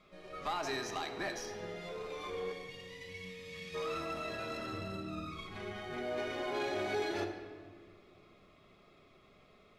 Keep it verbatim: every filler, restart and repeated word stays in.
Vases like this.